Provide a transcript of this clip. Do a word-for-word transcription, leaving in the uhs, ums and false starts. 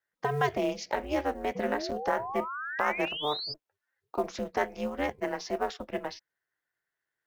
Tanmateix, havia d'admetre la ciutat de Paderborn com ciutat lliure de la seva supremacia.